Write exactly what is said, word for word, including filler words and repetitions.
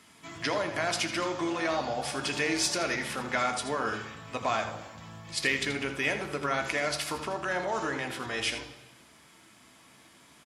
Join Pastor Joe Guglielmo for today's study from God's Word, the Bible. Stay tuned at the end of the broadcast for program ordering information.